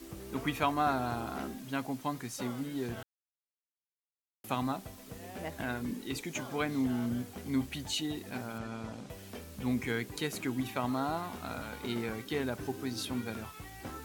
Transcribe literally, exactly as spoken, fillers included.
Donc oui, Pharma a bien comprendre que c'est oui, euh, Pharma. Euh, est-ce que tu pourrais nous, nous pitcher euh, donc euh, qu'est-ce que oui Pharma euh, et euh, quelle est la proposition de valeur ?